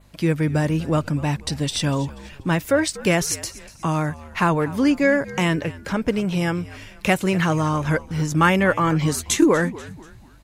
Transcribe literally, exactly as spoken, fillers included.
Thank you, everybody. Welcome back to the show. My first guests are Howard Vlieger and accompanying him, Kathleen Halal, her, his minor on his tour.